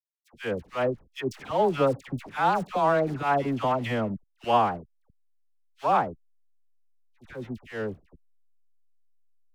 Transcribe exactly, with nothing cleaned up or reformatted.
this, right? It tells us to cast our anxieties on him. Why? Why? Because he cares.